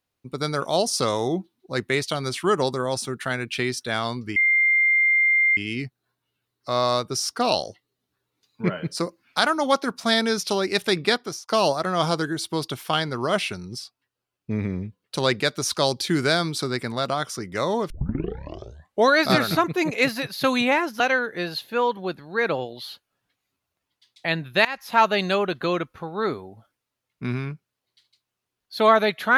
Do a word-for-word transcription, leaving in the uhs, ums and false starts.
But then they're also, like, based on this riddle, they're also trying to chase down the the, uh, the skull. Right. So I don't know what their plan is to, like, if they get the skull, I don't know how they're supposed to find the Russians mm-hmm. to, like, get the skull to them so they can let Oxley go. If... Or is there something, is it, so he has letter is filled with riddles, and that's how they know to go to Peru. Mm-hmm. So are they trying